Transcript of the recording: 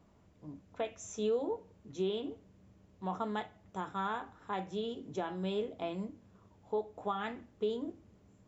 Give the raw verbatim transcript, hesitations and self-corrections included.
Kwek Siew Jin, Mohamed Taha Haji Jamil and Ho Kwon Ping